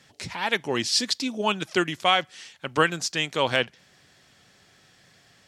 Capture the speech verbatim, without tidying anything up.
category, sixty-one to thirty-five, and Brendan Stanko had